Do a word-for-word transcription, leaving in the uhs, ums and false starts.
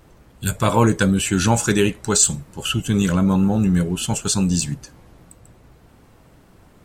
La parole est à Monsieur Jean-Frédéric Poisson, pour soutenir l'amendement numéro cent soixante-dix-huit.